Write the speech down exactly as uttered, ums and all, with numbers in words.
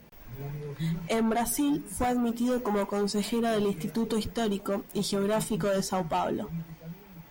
En Brasil fue admitido como consejero del Instituto Histórico y Geográfico de São Paulo.